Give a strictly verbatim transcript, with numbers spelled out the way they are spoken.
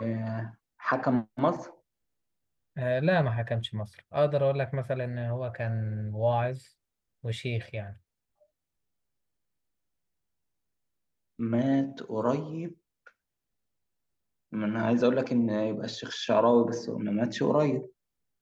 آه، حكم مصر. آه لا، ما حكمش مصر. اقدر اقول لك مثلا ان هو كان واعظ وشيخ يعني. مات قريب. ما انا عايز اقول لك ان يبقى الشيخ الشعراوي، بس هو ما ماتش قريب.